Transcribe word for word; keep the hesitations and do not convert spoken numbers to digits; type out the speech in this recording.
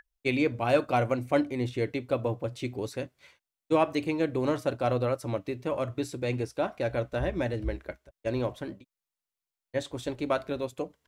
के लिए bio carbon fund initiative का बहुपक्षीय कोष है, जो आप देखेंगे डोनर सरकारों द्वारा समर्थित है और विश्व बैंक इसका क्या करता है, मैनेजमेंट करता है, यानी ऑप्शन डी। नेक्स्ट क्वेश्चन की बात करें दोस्तों,